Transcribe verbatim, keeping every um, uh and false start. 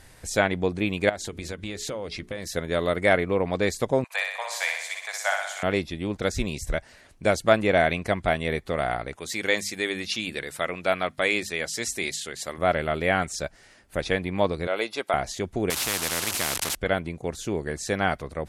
Sani, Boldrini, Grasso, Pisapia e Soci pensano di allargare il loro modesto consenso intestando su una legge di ultrasinistra da sbandierare in campagna elettorale. Così Renzi deve decidere, fare un danno al Paese e a se stesso e salvare l'alleanza facendo in modo che la legge passi, oppure cedere al ricatto sperando in cuor suo che il Senato, tra